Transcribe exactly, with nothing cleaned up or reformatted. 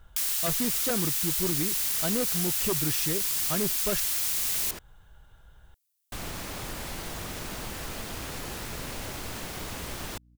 आसिफच्या मृत्यूपूर्वी अनेक मुख्य दृश्ये आणि स्पष्ट